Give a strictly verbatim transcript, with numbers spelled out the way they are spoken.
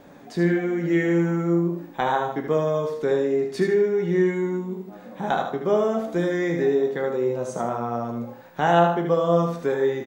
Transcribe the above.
To you, happy birthday to you. Happy birthday dear Carolina-san. Happy birthday